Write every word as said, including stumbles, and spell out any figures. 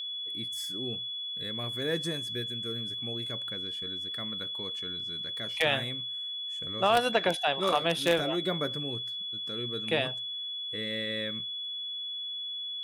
יצאו. מרוויל לג'נדס בעצם אתם יודעים, זה כמו ריקאפ כזה של איזה כמה דקות, של איזה דקה שתיים, שלוש. לא, איזה דקה שתיים, חמש, שבע. זה תלוי גם בדמות, זה תלוי בדמות.